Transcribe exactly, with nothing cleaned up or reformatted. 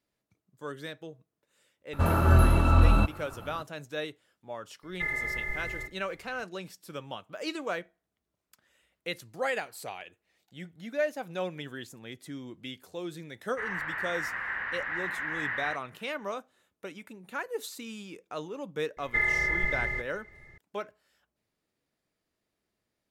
for example. And February is pink because of Valentine's Day. March green because of Saint Patrick's. You know, it kind of links to the month. But either way, it's bright outside. You you guys have known me recently to be closing the curtains because it looks really bad on camera. But you can kind of see a little bit of a tree back there. But